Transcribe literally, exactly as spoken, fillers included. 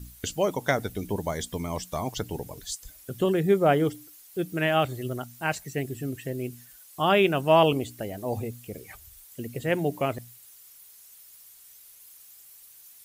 Jos voiko käytetyn turvaistuimen ostaa, onko se turvallista? No, tuo oli hyvä just, nyt menee aasinsiltana äskeiseen kysymykseen, niin aina valmistajan ohjekirja. Eli sen mukaan se